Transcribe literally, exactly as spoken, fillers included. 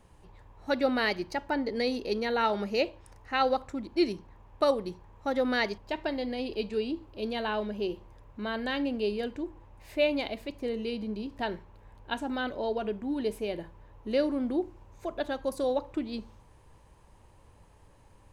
hojomaji capanɗe nayyi e ñalawma he ha waktuji ɗiɗi pawɗi hojomaji capanɗe nayyi e joyyi e ñalawma he ma nangue ngue yaltu feeña e feccere leydi ndi tan asaman o waɗa duule seeɗa lewru ndu fuɗɗata ko so waktuji